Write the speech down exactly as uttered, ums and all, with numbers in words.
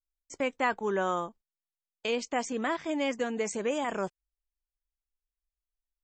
espectáculo. Estas imágenes donde se ve a Rocío